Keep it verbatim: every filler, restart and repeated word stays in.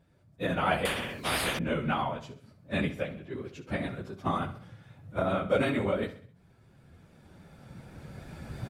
And I had, I had no knowledge of anything to do with Japan at the time. Uh, but anyway,